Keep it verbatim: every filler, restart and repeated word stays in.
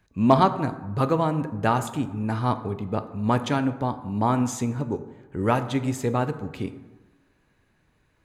ꯃꯍꯥꯛꯅ ꯚꯒꯋꯟꯠ ꯗꯥꯁꯀꯤ ꯅꯍꯥ ꯑꯣꯏꯔꯤꯕ ꯃꯆꯥꯅꯨꯄꯥ ꯃꯥꯟ ꯁꯤꯡꯍꯕꯨ ꯔꯥꯖ꯭ꯌꯒꯤ ꯁꯦꯕꯥꯗ ꯄꯨꯈꯤ꯫